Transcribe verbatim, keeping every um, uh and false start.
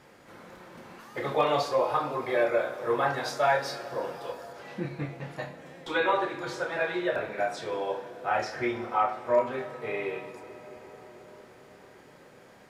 Ecco qua il nostro hamburger Romagna Styles pronto. Sulle note di questa meraviglia ringrazio Ice Cream Art Project e